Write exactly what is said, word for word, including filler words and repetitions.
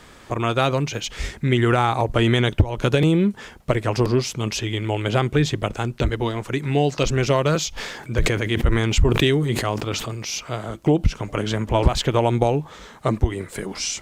permetrà doncs, és millorar el paviment actual que tenim perquè els usos doncs, siguin molt més amplis i per tant també puguem oferir moltes més hores d'aquest equipament esportiu i que altres doncs, eh, clubs, com per exemple el bàsquet o l'handbol, en puguin fer ús.